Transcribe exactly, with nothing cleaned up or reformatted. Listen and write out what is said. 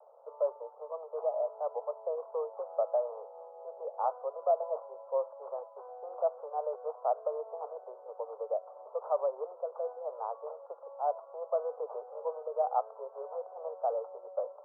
Super देखने को मिलेगा ऐसा बहुत सारे सोर्सेस बता रहे हैं, क्योंकि आज होने वाला है बिग बॉस सीजन सिक्सटीन का फिनाले जो सात बजे से हमें देखने को मिलेगा। तो खबर ये निकल रही है नागिन सिक्स आज छह बजे से देखने को मिलेगा आपके फेवरेट चैनल कलर्स टीवी पर।